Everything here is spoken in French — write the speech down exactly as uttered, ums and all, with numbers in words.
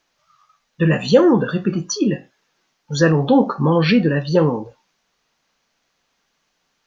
De la viande ! répétait-il, nous allons donc manger de la viande !